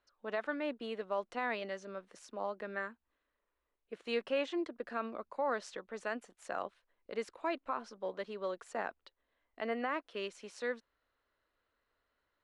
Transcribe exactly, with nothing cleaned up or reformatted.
whatever may be the Voltairianism of the small gamin. If the occasion to become a chorister presents itself, it is quite possible that he will accept, and in that case he serves